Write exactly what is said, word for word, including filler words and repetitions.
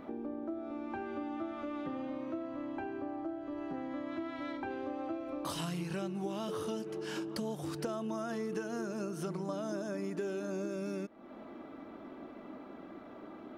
Қайран уақыт тоқтамайды, зырлайды.